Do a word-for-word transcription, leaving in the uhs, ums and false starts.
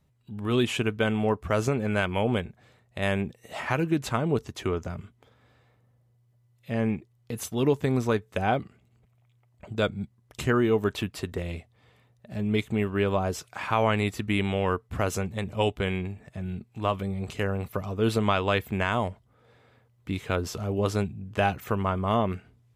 really should have been more present in that moment and had a good time with the two of them. And it's little things like that that carry over to today and make me realize how I need to be more present and open and loving and caring for others in my life now, because I wasn't that for my mom